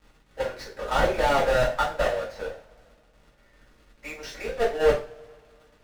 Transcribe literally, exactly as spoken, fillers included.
und drei Jahre andauerte. Die Muslime wurden